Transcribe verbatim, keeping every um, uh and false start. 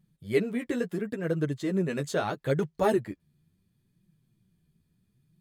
என் வீட்டுல திருட்டு நடந்துடுச்சேன்னு நினைச்சா கடுப்பா இருக்கு.